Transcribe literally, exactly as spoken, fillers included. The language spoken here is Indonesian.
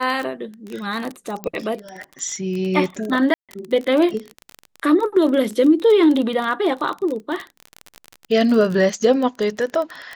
Aduh, gimana tuh, capek banget. Gila sih Eh, itu. Nanda, B T W, kamu dua belas jam itu yang di bidang apa ya? Kok aku lupa? Yang dua belas jam waktu itu tuh